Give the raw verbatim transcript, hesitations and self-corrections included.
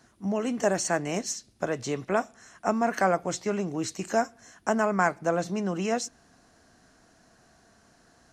Molt interessant és, per exemple, emmarcar la qüestió lingüística en el marc de les minories